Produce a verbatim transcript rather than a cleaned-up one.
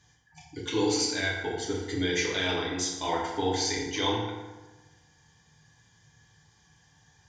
The closest airports with commercial airlines are at Fort Saint John.